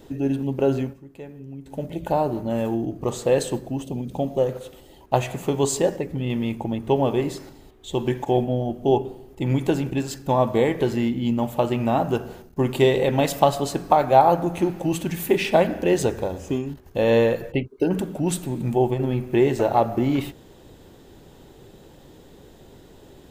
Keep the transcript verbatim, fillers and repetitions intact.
empreendedorismo no Brasil, porque é muito complicado, né? O processo, o custo é muito complexo. Acho que foi você até que me, me comentou uma vez sobre como, pô, tem muitas empresas que estão abertas e, e não fazem nada, porque é mais fácil você pagar do que o custo de fechar a empresa, cara. Sim. É, tem tanto custo envolvendo uma empresa, abrir...